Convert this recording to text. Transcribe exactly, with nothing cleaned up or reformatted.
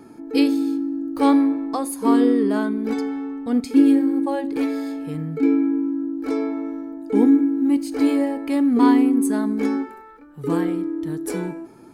Ich komm aus Holland und hier wollt ich hin, um mit dir gemeinsam weiter zu